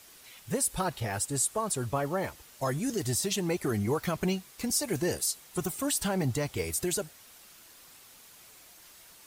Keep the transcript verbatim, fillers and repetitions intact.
This podcast is sponsored by Ramp. Are you the decision maker in your company? Consider this. For the first time in decades, there's a